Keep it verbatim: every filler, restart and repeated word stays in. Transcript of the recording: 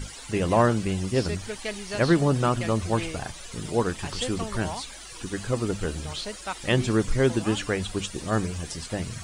The alarm being given, everyone mounted on horseback in order to pursue the prince, to recover the prisoners, and to repair the disgrace which the army had sustained.